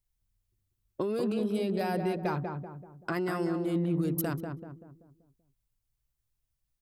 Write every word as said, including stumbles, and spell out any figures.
O nweghị ihe ga-adị ka anyanwụ n'eluigwe taa.